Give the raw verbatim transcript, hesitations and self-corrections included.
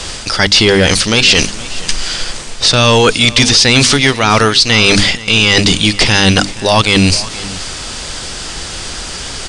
criteria information. So you do the same for your router's name, and you can log in